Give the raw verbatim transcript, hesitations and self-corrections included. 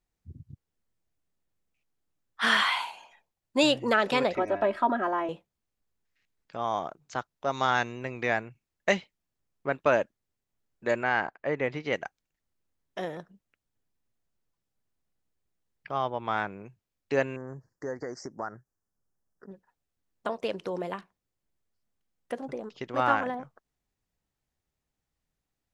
เฮ้ยนี่อีกนานแค่พูไหนกว่าจะไปดถึงแล้วเข้ามหาลัยก็สักประมาณหนึ่งเดือนเอ้ยมันเปิดเดือนหน้าเอ้ยเดือนที่เจ็ดอ่ะเออก็ประมาณเดือนเดือนกับอีกสิบวันอืมต้องเตรียมตัวไหมล่ะก็ต้องเตรียมไม่คิดว่าต้องก็แล้ว